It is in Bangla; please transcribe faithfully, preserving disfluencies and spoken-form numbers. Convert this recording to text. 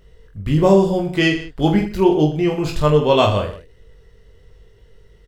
বিবাহ হোমকে পবিত্র অগ্নি অনুষ্ঠানও বলা হয়।